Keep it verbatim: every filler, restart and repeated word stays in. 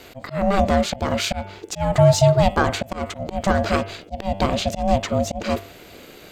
卡曼当时表示，金融中心会保持在准备状态，以便短时间内重新开放。